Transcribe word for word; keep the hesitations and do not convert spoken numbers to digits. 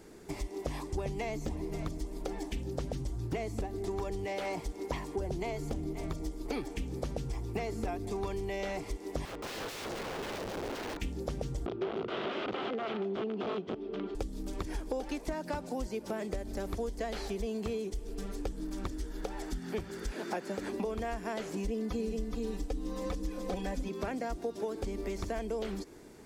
Wellness, Nessa tuone, wellness, Nessa tuone. Ukitaka kuzipanda tafuta shilingi, hata mbona haziringi, unazipanda popote pesa ndo